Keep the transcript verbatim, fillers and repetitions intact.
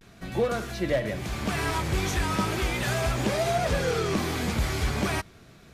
Город Челябинск.